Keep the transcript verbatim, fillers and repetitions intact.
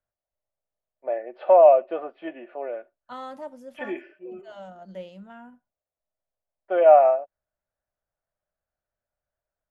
没错，就是居里夫人。啊，他不是居里夫，放那个雷吗？对啊，